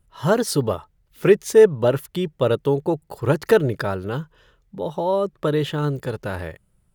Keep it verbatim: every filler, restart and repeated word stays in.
हर सुबह फ़्रिज से बर्फ की परतों को खुरच कर निकालना बहुत परेशान करता है।